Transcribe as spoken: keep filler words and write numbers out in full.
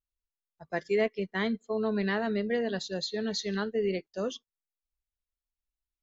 A partir d'aquest any fou nomenada membre de l'Associació Nacional de Directors.